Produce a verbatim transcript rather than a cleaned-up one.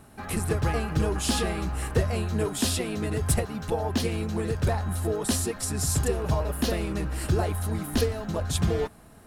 Cause there ain't no shame, there ain't no shame in a teddy ball game. When it batting four sixes, still Hall of Fame. In life we fail much more